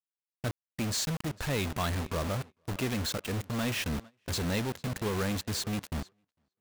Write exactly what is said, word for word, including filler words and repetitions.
had been simply paid by her brother for giving such information as enabled him to arrange this meeting.